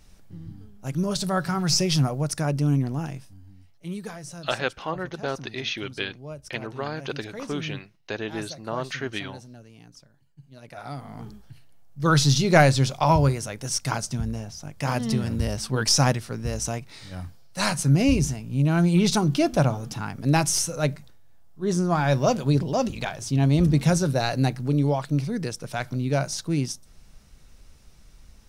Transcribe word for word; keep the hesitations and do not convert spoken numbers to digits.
Mm-hmm. Like most of our conversation about what's God doing in your life. Mm-hmm. And you guys have I have pondered about the issue a bit and arrived at the conclusion that it is non-trivial. Doesn't know the answer. You're like, oh. Versus you guys, there's always like, this God's doing this. Like God's mm. doing this. We're excited for this. Like, yeah. That's amazing. You know what I mean? You just don't get that all the time. And that's like reasons why I love it. We love you guys. You know what I mean? Because of that. And like when you're walking through this, the fact when you got squeezed,